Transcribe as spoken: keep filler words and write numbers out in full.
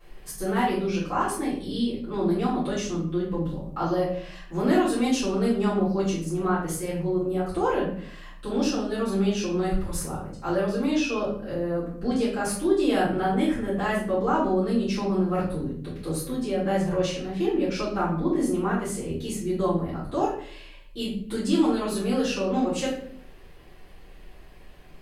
Сценарій дуже класний і ну, на ньому точно дадуть бабло. Але вони розуміють, що вони в ньому хочуть зніматися як головні актори, тому що вони розуміють, що воно їх прославить. Але розуміють, що е, будь-яка студія на них не дасть бабла, бо вони нічого не вартують. Тобто студія дасть гроші на фільм, якщо там буде зніматися якийсь відомий актор. І тоді вони розуміли, що ну, взагалі,